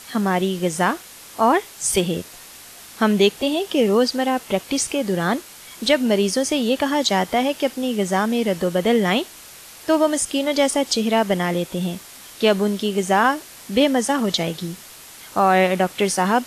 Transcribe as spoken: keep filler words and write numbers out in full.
ہماری غذا اور صحت۔ ہم دیکھتے ہیں کہ روزمرہ پریکٹس کے دوران جب مریضوں سے یہ کہا جاتا ہے کہ اپنی غذا میں رد و بدل لائیں تو وہ مسکینوں جیسا چہرہ بنا لیتے ہیں کہ اب ان کی غذا بے مزہ ہو جائے گی، اور ڈاکٹر صاحب